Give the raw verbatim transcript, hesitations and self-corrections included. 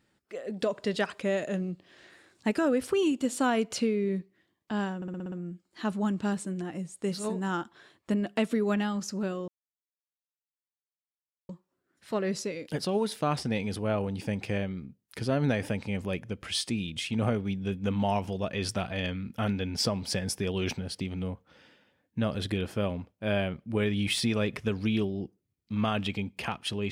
doctor jacket and like, oh, if we decide to um, have one person that is this oh. and that, then everyone else will follow suit. It's always fascinating as well when you think, um, because I'm now thinking of like the Prestige. You know how we the, the marvel that is that, um, and in some sense The Illusionist, even though not as good a film, uh, where you see like the real magic encapsulation